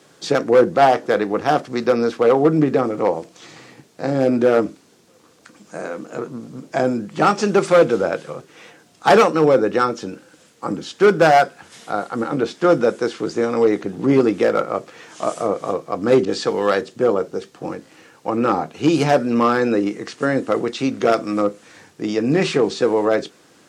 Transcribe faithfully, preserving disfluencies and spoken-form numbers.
sent word back that it would have to be done this way or wouldn't be done at all. And uh, uh, and Johnson deferred to that. I don't know whether Johnson understood that. Uh, I mean, understood that this was the only way you could really get a, a, a, a major civil rights bill at this point, or not. He had in mind the experience by which he'd gotten the, the initial civil rights